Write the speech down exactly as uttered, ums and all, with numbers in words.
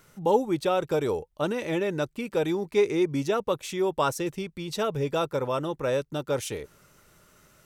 બહુ વિચાર કર્યો અને એણે નક્કી કર્યું કે એ બીજા પક્ષીઓ પાસેથી પીંછા ભેગા કરવાનો પ્રયત્ન કરશે.